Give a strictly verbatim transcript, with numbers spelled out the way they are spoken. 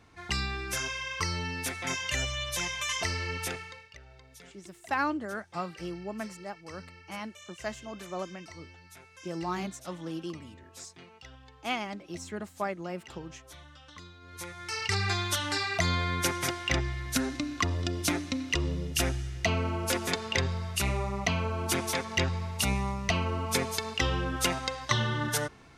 She's the founder of a women's network and professional development group, the Alliance of Lady Leaders, and a certified life coach.